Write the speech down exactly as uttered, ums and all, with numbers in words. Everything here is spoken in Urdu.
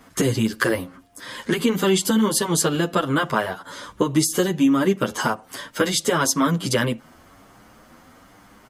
تحریر کریں۔ لیکن فرشتوں نے اسے مصلی پر نہ پایا، وہ بستر بیماری پر تھا۔ فرشتے آسمان کی جانب